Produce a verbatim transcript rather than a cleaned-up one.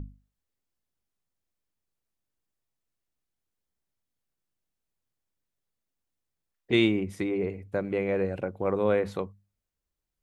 Sí, sí, también eres, recuerdo eso.